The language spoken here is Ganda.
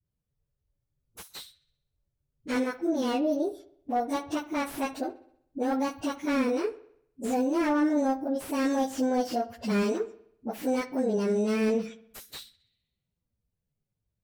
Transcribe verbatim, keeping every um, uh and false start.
amakumi abiri bw'ogattako asatu n'ogattako ana zonna awamu n'okubisaamu ekimu ekyokutaano ofuna kumi na munaana.